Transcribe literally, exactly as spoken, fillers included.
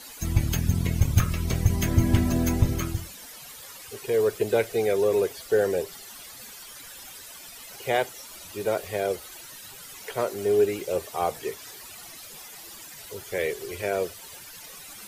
Okay, we're conducting a little experiment. Cats do not have continuity of objects. Okay, we have